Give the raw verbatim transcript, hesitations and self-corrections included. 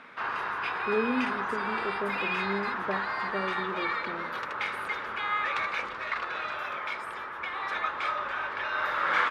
Wayne recently opened a new Dak Galbi restaurant.